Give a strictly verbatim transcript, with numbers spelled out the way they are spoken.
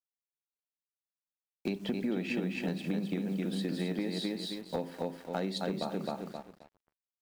A tribute has been given to Caesarius of Aistobach.